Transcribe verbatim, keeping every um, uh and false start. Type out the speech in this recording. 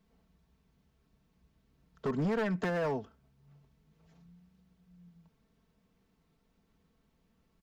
Турнир эн тэ эл.